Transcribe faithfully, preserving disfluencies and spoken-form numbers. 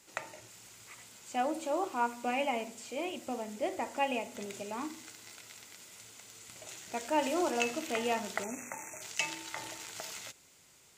சவு சவு half boil ஆயிடுச்சு. இப்போ வந்து தக்காளி ஆட் பண்ணிக்கலாம். தக்காளியும் ஓரளவுக்கு ஃப்ரை ஆகட்டும்.